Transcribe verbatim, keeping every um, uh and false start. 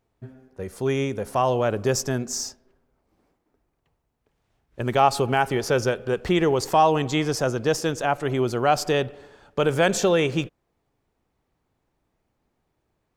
they flee, they follow at a distance. In the Gospel of Matthew, it says that, that Peter was following Jesus at a distance after he was arrested, but eventually he